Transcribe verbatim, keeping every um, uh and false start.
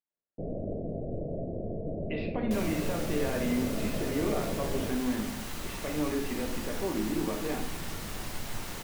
Espainoli izateari utzi zeriola asmatu zenuen, espainolez idatzitako liburu batean.